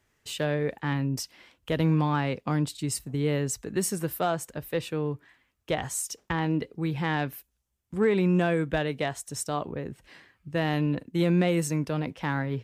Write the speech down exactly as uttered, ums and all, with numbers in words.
show and getting my orange juice for the ears. But this is the first official guest, and we have really no better guest to start with than the amazing Donick Cary,